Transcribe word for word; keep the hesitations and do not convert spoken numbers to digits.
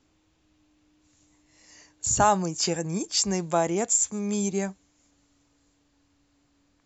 самый черничный борец в мире